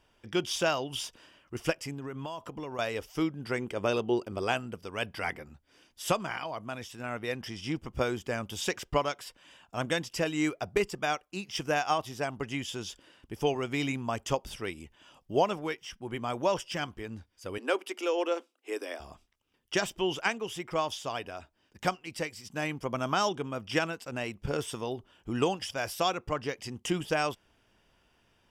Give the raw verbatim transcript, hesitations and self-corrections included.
Good shelves reflecting the remarkable array of food and drink available in the land of the Red Dragon. Somehow I've managed to narrow the entries you proposed down to six products, and I'm going to tell you a bit about each of their artisan producers before revealing my top three, one of which will be my Welsh champion, so in no particular order, here they are. Jaspel's Anglesey Craft Cider. The company takes its name from an amalgam of Janet and Aid Percival, who launched their cider project in two thousand.